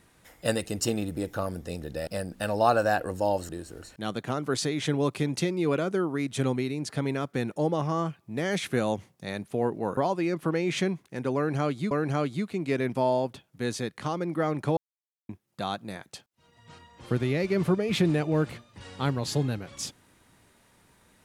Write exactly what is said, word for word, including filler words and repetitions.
and that continue to be a common theme today. And, and a lot of that revolves producers. Now, the conversation will continue at other regional meetings coming up in Omaha, Nashville, and Fort Worth. For all the information and to learn how you learn how you can get involved, visit common ground coalition dot net. For the Ag Information Network, I'm Russell Nimitz.